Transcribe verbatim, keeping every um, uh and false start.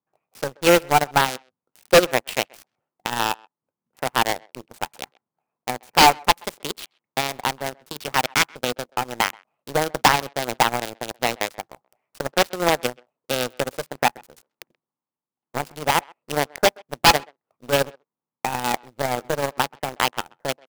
So here's one of my favorite tricks uh, for how to beat dyslexia. And it's called text-to-speech, and I'm going to teach you how to activate it on your Mac. You don't need to buy anything or download anything. It's very, very simple. So the first thing you want to do is go to System Preferences. Once you do that, you want to click the button with uh, the little microphone icon. Click